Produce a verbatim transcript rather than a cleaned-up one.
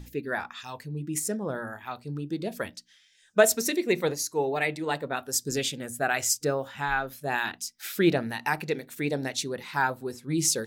figure out how can we be similar or how can we be different. But specifically for the school, what I do like about this position is that I still have that freedom, that academic freedom that you would have with research.